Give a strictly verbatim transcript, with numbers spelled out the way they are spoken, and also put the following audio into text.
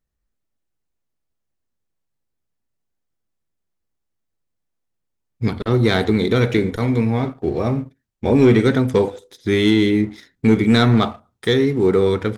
Mặc áo dài tôi nghĩ đó là truyền thống văn hóa của mỗi người đều có trang phục, thì người Việt Nam mặc cái bộ đồ trang